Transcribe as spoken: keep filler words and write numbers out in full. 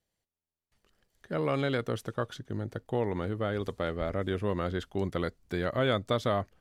Kello on neljätoista kaksikymmentäkolme. Hyvää iltapäivää. Radio Suomea siis kuuntelette ja ajan tasa